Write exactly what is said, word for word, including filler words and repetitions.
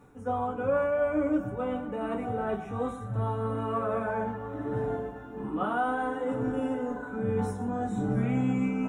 On earth when Daddy lights your star, my little Christmas tree.